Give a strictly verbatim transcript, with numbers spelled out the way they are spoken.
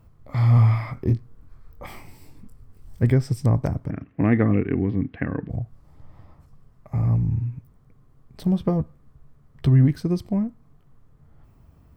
Uh, it. I guess it's not that bad. When I got it, it wasn't terrible. Um, it's almost about three weeks at this point.